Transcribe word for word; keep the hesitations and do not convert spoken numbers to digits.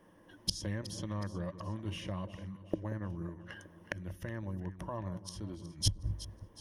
Sam Sinagra owned a shop in Wanneroo, and the family were prominent citizens.